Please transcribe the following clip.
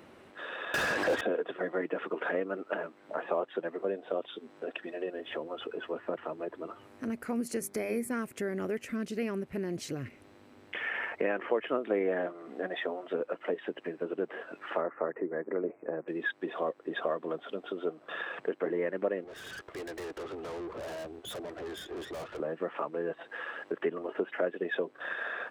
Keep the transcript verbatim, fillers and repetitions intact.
It's a, it's a very, very difficult time, and um, our thoughts and everybody's thoughts and the community and Sean is, is with that family at the minute. And it comes just days after another tragedy on the peninsula. Yeah, unfortunately, um, Inishowen's a, a place that's been visited far, far too regularly uh, by these these, hor- these horrible incidences, and there's barely anybody in this community that doesn't know um, someone who's who's lost a life or a family that's, that's dealing with this tragedy. So